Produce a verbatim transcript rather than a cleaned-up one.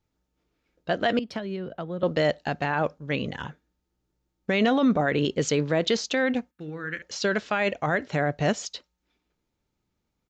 But let me tell you a little bit about Raina. Raina Lombardi is a registered board certified art therapist.